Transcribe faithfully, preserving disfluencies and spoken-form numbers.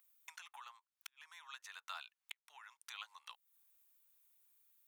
നീന്തൽക്കുളം തെളിമയുള്ള ജലത്താൽ ഇപ്പോഴും തിളങ്ങുന്നു.